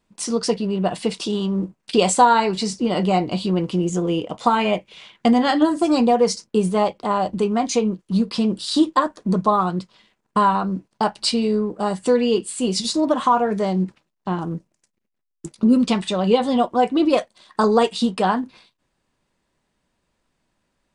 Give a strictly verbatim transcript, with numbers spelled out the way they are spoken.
So it looks like you need about fifteen P S I, which is, you know, again, a human can easily apply it. And then another thing I noticed is that uh, they mentioned you can heat up the bond um, up to uh, thirty-eight C, so just a little bit hotter than um, room temperature. Like you definitely don't, like maybe a, a light heat gun.